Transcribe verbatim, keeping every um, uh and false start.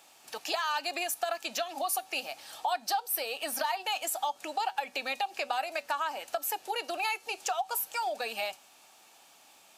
तो क्या आगे भी इस तरह की जंग हो सकती है? और जब से इजराइल ने इस अक्टूबर अल्टीमेटम के बारे में कहा है, तब से पूरी दुनिया इतनी चौकस क्यों हो गई है?